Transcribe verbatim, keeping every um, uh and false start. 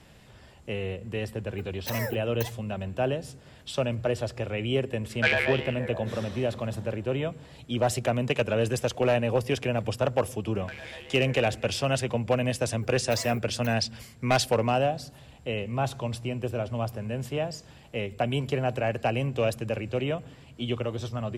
eh, de este territorio. Son empleadores fundamentales, son empresas que revierten siempre fuertemente comprometidas con este territorio y básicamente que a través de esta escuela de negocios quieren apostar por futuro. Quieren que las personas que componen estas empresas sean personas más formadas, eh, más conscientes de las nuevas tendencias. Eh, también quieren atraer talento a este territorio y yo creo que eso es una noticia